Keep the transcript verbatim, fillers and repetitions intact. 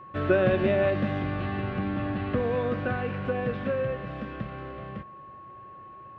Chcę mieć, tutaj chcę żyć.